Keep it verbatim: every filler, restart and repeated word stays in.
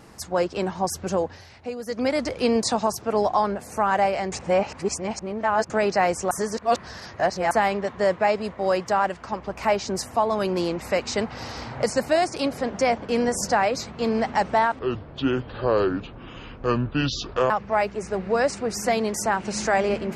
this week in hospital. He was admitted into hospital on Friday and there three days later, saying that the baby boy died of complications following the infection. It's the first infant death in the state in about a decade, and this outbreak is the worst we've seen in South Australia in